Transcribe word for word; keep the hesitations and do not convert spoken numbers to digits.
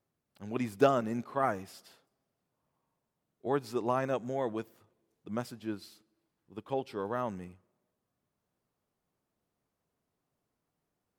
and what He's done in Christ? Or does it line up more with the messages of the culture around me?